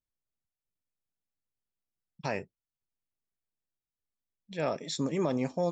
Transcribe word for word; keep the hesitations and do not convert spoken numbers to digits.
はい。じゃあ、その今日本